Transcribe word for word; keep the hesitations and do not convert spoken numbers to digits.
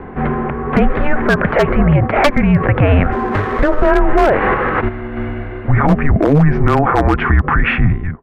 Thank you for protecting the integrity of the game, no matter what. We hope you always know how much we appreciate you.